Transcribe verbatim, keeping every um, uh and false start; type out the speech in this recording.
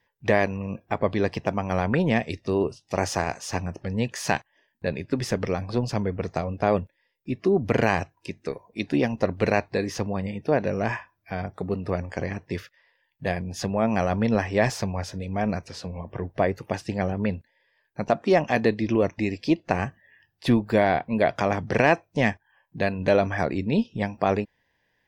Dan apabila kita mengalaminya, itu terasa sangat menyiksa. Dan itu bisa berlangsung sampai bertahun-tahun. Itu berat gitu. Itu yang terberat dari semuanya itu adalah uh, kebuntuan kreatif. Dan semua ngalamin lah ya, semua seniman atau semua perupa itu pasti ngalamin. Nah, tapi yang ada di luar diri kita juga nggak kalah beratnya. Dan dalam hal ini yang paling